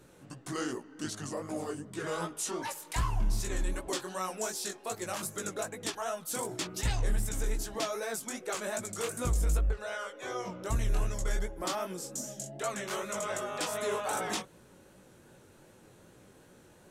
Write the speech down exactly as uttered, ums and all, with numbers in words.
The player, bitch, cause I know how you get down too. Let's go. Shit ain't end up working round one, shit, fuck it, I'ma spin the block to get round two. Yeah. Ever since I hit you out last week, I've been having good luck since I've been around you. Don't need no new baby mamas, don't need no new baby, still I be